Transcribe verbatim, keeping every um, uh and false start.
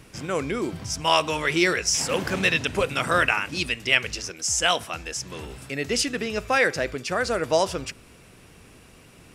He's no noob. Smog over here is so committed to putting the hurt on, he even damages himself on this move. In addition to being a fire type, when Charizard evolves from